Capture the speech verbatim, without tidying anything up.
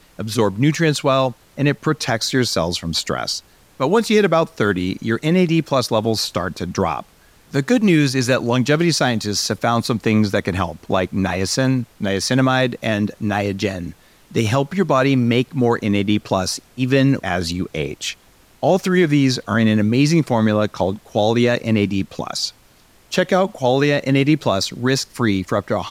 absorb nutrients well, and it protects your cells from stress. But once you hit about thirty, your N A D plus levels start to drop. The good news is that longevity scientists have found some things that can help, like niacin, niacinamide, and Niagen. They help your body make more N A D plus even as you age. All three of these are in an amazing formula called Qualia N A D plus. Check out Qualia N A D plus risk-free for up to one